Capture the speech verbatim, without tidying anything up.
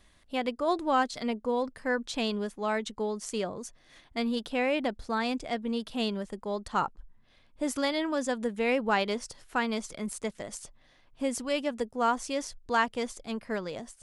He had a gold watch and a gold curb chain with large gold seals, and he carried a pliant ebony cane with a gold top. His linen was of the very whitest, finest, and stiffest, his wig of the glossiest, blackest, and curliest.